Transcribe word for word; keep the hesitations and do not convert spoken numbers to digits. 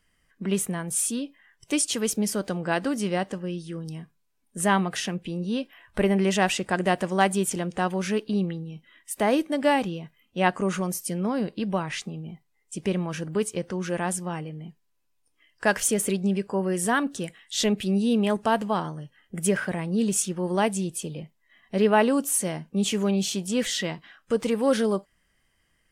близ Нанси, в тысяча восьмисотом году девятого июня. Замок Шампиньи, принадлежавший когда-то владетелям того же имени, стоит на горе и окружен стеною и башнями. Теперь, может быть, это уже развалины. Как все средневековые замки, Шампиньи имел подвалы, где хоронились его владетели. Революция, ничего не щадившая, потревожила